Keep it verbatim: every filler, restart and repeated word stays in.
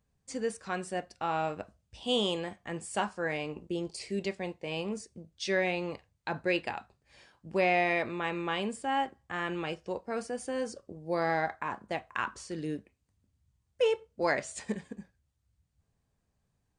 To this concept of pain and suffering being two different things during a breakup, where my mindset and my thought processes were at their absolute beep worst.